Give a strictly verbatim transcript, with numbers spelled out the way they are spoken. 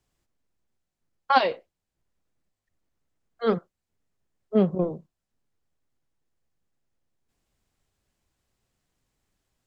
はい。うん。うん、うん。